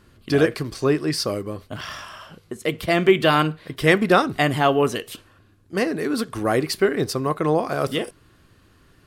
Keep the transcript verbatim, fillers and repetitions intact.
Did know, it completely sober. It can be done. It can be done. And how was it? Man, it was a great experience. I'm not going to lie. I th- yeah.